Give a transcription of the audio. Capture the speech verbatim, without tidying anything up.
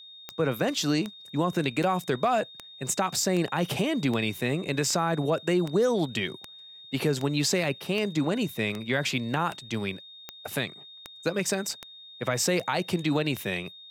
But eventually, you want them to get off their butt and stop saying, I can do anything, and decide what they will do. Because when you say I can do anything, you're actually not doing a thing. Does that make sense? If I say I can do anything,